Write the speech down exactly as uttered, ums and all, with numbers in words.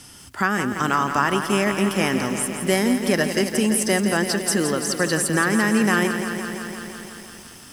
Prime on all body care and candles. Then get a fifteen stem bunch of tulips for just nine ninety-nine.